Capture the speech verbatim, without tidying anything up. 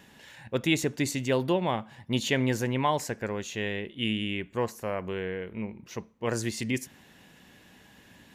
Вот если бы ты сидел дома, ничем не занимался, короче, и просто бы, ну, чтобы развеселиться.